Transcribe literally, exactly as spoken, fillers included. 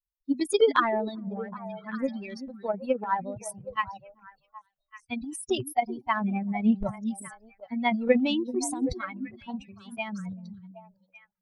He visited Ireland more than a hundred years before the arrival of Saint Patrick, and he states that he found there many books, and that he remained for some time in the country with family.